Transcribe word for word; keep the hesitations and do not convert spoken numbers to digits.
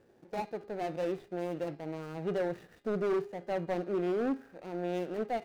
Látjátok továbbra ismét ebben a videós stúdió setupban ülünk, ami nem, te,